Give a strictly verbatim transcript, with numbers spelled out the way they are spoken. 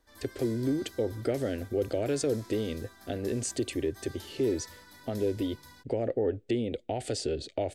to pollute or govern what God has ordained and instituted to be his under the God-ordained offices of